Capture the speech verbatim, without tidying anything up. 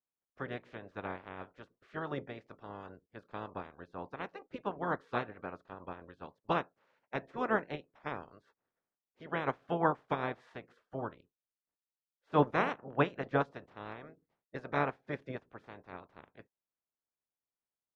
predictions that I have just purely based upon his combine results. And I think people were excited about his combine results. But at two hundred eight pounds, he ran a four five six forty. So that weight-adjusted time is about a fiftieth percentile time. It,